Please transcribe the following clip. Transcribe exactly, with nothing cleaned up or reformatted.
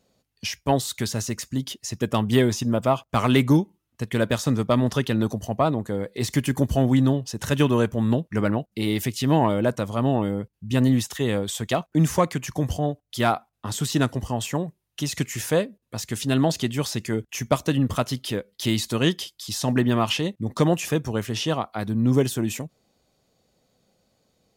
Je pense que ça s'explique, c'est peut-être un biais aussi de ma part, par l'ego. Peut-être que la personne ne veut pas montrer qu'elle ne comprend pas. Donc, euh, est-ce que tu comprends oui, non ? C'est très dur de répondre non, globalement. Et effectivement, euh, là, tu as vraiment euh, bien illustré euh, ce cas. Une fois que tu comprends qu'il y a un souci d'incompréhension, qu'est-ce que tu fais ? Parce que finalement, ce qui est dur, c'est que tu partais d'une pratique qui est historique, qui semblait bien marcher. Donc, comment tu fais pour réfléchir à de nouvelles solutions ?